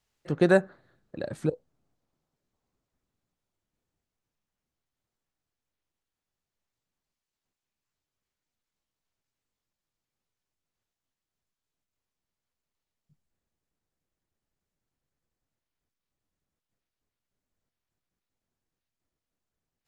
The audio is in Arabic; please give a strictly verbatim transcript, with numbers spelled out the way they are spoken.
وكده الافلام.